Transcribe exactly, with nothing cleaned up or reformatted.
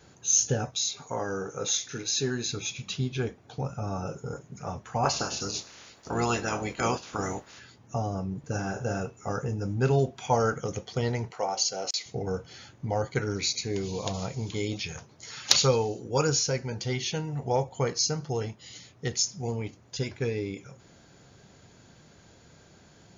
steps are a series of strategic uh, uh, processes really that we go through um, that, that are in the middle part of the planning process for marketers to uh, engage in. So what is segmentation? Well, quite simply, it's when we take a